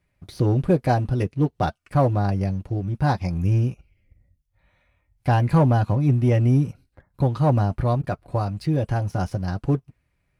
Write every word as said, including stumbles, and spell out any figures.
สูงเพื่อการผลิตลูกปัดเข้ามายังภูมิภาคแห่งนี้การเข้ามาของอินเดียนี้คงเข้ามาพร้อมกับความเชื่อทางศาสนาพุทธ